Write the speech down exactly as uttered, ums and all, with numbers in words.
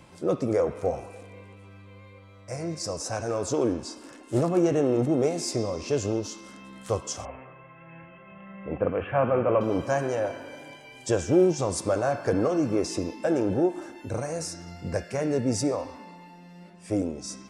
No tingueu por. Ells alçaren els ulls i no veieren ningú més sinó Jesús tot sol. Mentre baixaven de la muntanya, Jesús els manà que no diguessin a ningú res d'aquella visió, fins